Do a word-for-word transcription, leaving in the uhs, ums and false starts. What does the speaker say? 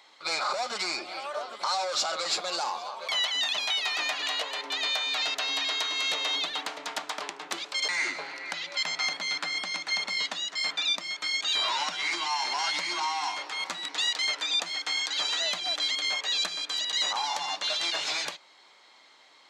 खुद जी आओ सर बिस्मिल्लाह।